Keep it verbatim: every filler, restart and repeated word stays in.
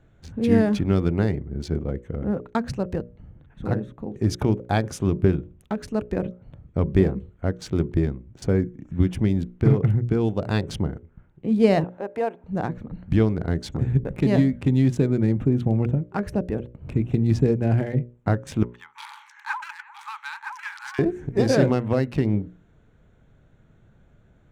Do, yeah. you, do you know the name? Is it like uh, uh, Axlarbjörn? That's what it's called. It's called Axlarbill. Axlarbjörn. Oh, Björn. Yeah. Axlarbjörn. So, which means Bill, Bill the Axeman. Yeah, uh, Björn the Axeman. Björn the Axeman. Can yeah. you can you say the name, please, one more time? Axlarbjörn. Okay, can you say it now, Harry? Axlarbjörn. You see, my Viking